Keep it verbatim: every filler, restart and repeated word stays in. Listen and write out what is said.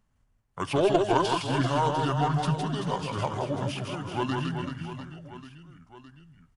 As all of us, we have the anointing within us. We have the Holy Spirit dwelling in you.